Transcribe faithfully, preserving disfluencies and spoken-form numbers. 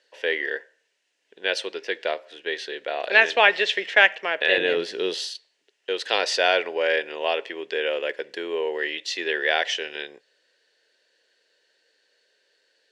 figure. And that's what the TikTok was basically about. And, and that's it, why I just retract my opinion. And it was it was it was kind of sad in a way, and a lot of people did a, like a duo where you'd see their reaction, and